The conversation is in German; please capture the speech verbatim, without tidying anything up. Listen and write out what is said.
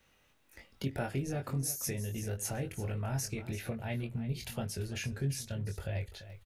Die Pariser Kunstszene dieser Zeit wurde maßgeblich von einigen nicht-französischen Künstlern geprägt.